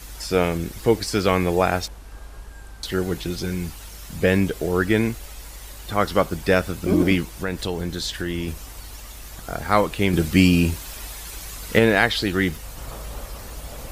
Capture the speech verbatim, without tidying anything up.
It um, focuses on the last, which is in Bend, Oregon. It talks about the death of the Ooh. movie rental industry, uh, how it came to be, and it actually re-